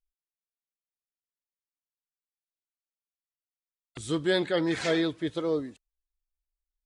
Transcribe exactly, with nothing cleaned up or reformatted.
Зубенко Михаил Петрович.